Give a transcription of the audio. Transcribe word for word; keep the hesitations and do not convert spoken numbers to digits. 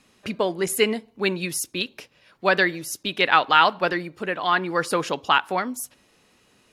People listen when you speak, whether you speak it out loud, whether you put it on your social platforms.